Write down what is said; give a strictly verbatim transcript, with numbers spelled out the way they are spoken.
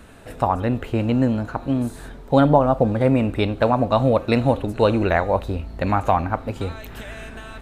สอนเล่นเพนนิดนึงนะครับพวกนั้นบอกแล้วว่าผมไม่ใช่เมนเพนแต่ว่าผมก็โหดเล่นโหดทุกตัวอยู่แล้วโอเคแต่มาสอนนะครับโอเค